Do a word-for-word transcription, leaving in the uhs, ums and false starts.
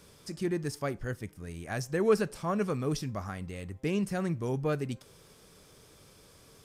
executed this fight perfectly, as there was a ton of emotion behind it, Bane telling Boba that he